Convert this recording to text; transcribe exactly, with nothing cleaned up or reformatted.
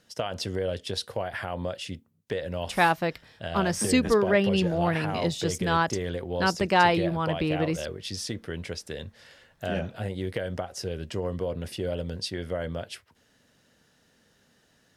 starting to realize just quite how much you'd bitten off. Traffic uh, on a super rainy morning like is just not not the to, guy to you want to be, but he's there, which is super interesting. Um, yeah. I think you were going back to the drawing board and a few elements. You were very much